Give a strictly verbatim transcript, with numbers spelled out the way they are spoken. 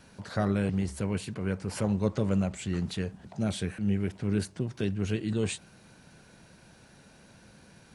Hale miejscowości powiatu są gotowe na przyjęcie naszych miłych turystów w tej dużej ilości.